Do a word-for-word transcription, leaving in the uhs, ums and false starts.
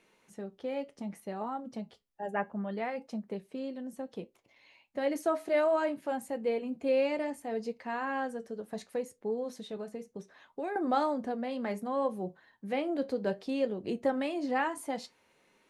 não sei o quê, que tinha que ser homem, tinha que casar com mulher, que tinha que ter filho, não sei o quê. Então ele sofreu a infância dele inteira, saiu de casa, tudo, acho que foi expulso, chegou a ser expulso. O irmão também, mais novo, vendo tudo aquilo e também já se achava